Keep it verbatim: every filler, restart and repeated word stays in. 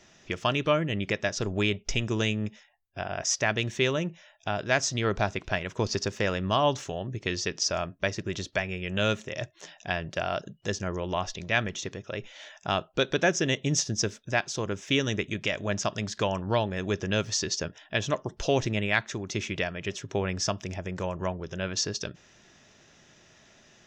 your funny bone and you get that sort of weird tingling, uh, stabbing feeling, uh, that's neuropathic pain. Of course, it's a fairly mild form because it's um, basically just banging your nerve there, and uh, there's no real lasting damage typically. Uh, but but that's an instance of that sort of feeling that you get when something's gone wrong with the nervous system, and it's not reporting any actual tissue damage. It's reporting something having gone wrong with the nervous system.